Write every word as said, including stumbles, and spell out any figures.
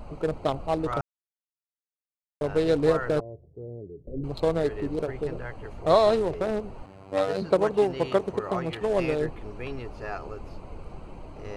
I'm gonna stamparle lite. Jag vill helt المصانع الكبيرة كده. اه ايوه فاهم. انت برضو فكرت تفتح مشروع ولا ايه؟